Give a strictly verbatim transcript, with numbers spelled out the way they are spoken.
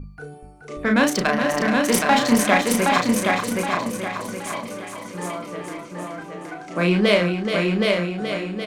For most of us, this question starts with the question starts with the question. Where you live, where you live, where you live, where you live.